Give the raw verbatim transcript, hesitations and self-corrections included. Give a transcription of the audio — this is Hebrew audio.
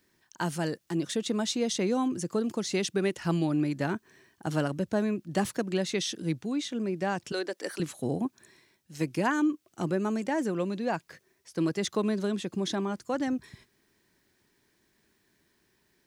אבל אני חושבת שמה שיש היום, זה קודם כל שיש באמת המון מידע, אבל הרבה פעמים, דווקא בגלל שיש ריבוי של מידע, את לא יודעת איך לבחור, וגם הרבה מהמידע הזה הוא לא מדויק. זאת אומרת, יש כל מיני דברים שכמו שאמרת קודם,